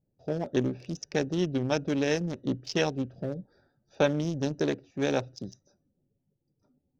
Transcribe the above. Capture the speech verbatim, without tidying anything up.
Dutronc est le fils cadet de Madeleine et Pierre Dutronc, famille d'intellectuels artistes.